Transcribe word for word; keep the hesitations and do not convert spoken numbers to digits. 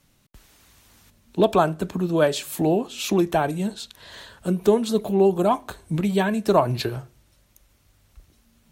La planta produeix flors solitàries en tons de color groc brillant i taronja.